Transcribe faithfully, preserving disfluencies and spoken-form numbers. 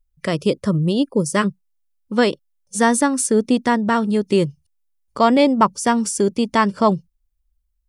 cải thiện thẩm mỹ của răng. Vậy, giá răng sứ titan bao nhiêu tiền? Có nên bọc răng sứ titan không?